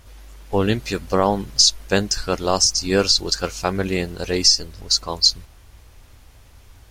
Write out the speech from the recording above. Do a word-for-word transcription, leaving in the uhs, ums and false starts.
Olympia Brown spent her last years with her family in Racine, Wisconsin.